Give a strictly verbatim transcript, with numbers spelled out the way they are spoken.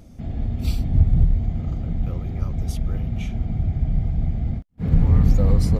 Uh, building out this bridge. More of those little